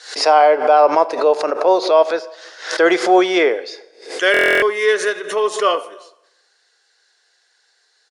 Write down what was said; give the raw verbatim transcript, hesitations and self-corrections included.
Retired about a month ago from the post office, thirty-four years. thirty-four years at the post office.